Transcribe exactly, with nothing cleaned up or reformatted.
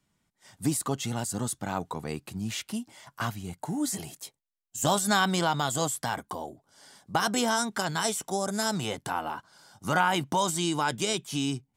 Vyskočila z rozprávkovej knižky a vie kúzliť. Zoznámila ma so Starkou. Babi Hanka najskôr namietala. Vraj pozýva deti.